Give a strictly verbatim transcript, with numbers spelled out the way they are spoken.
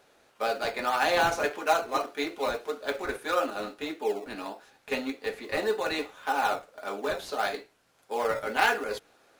But like, you know, I asked, I put out a lot of people, I put I put a feeling on people, you know, can you, if you, anybody have a website or an address